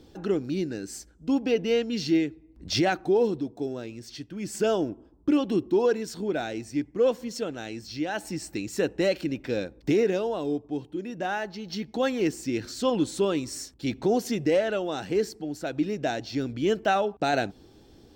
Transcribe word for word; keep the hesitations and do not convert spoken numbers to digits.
Agrominas do B D M G. De acordo com a instituição, produtores rurais e profissionais de assistência técnica terão a oportunidade de conhecer soluções que consideram a responsabilidade ambiental para